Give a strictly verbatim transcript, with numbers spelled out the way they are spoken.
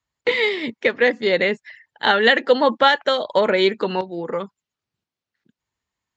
¿Qué prefieres? ¿Hablar como pato o reír como burro?